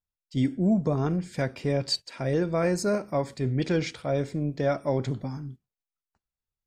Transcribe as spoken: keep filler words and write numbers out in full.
Die U-Bahn verkehrt teilweise auf dem Mittelstreifen der Autobahn.